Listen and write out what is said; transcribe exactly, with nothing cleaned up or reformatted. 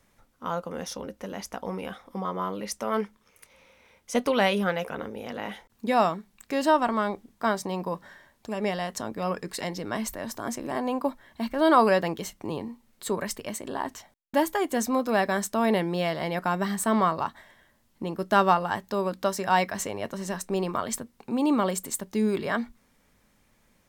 alkoi myös suunnittelemaan sitä omia, omaa mallistoon. Se tulee ihan ekana mieleen. Joo, kyllä se on varmaan kans niinku, tulee mieleen, että se on kyllä ollut yksi ensimmäistä, josta on silleen niinku, ehkä se on ollut jotenkin sit niin suuresti esillä. Et. Tästä itse asiassa mun tulee kans toinen mieleen, joka on vähän samalla niinku tavalla, että tuu tosi aikaisin ja tosi sellaista minimalista, minimalistista tyyliä.